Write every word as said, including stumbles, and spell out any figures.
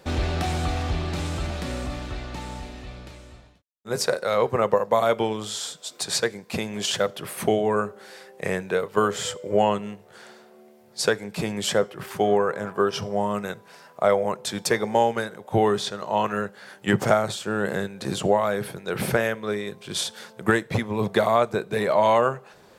Let's uh, open up our Bibles to Second Kings chapter four and uh, verse one. Second Kings chapter four and verse one. And I want to take a moment, of course, and honor your pastor and his wife and their family and just the great people of God that they are.